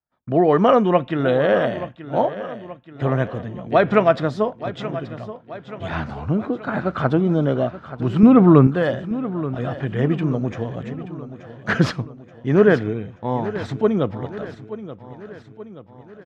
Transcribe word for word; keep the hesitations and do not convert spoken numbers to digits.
뭘 얼마나 놀았길래, 어? 결혼했거든요. 와이프랑 같이 갔어? 와이프랑 같이 갔어? 야, 너는 그 가정 있는 애가 무슨 노래 불렀는데, 아, 앞에 랩이 좀 너무 좋아가지고. 그래서 이 노래를 어. 다섯 번인가 불렀다.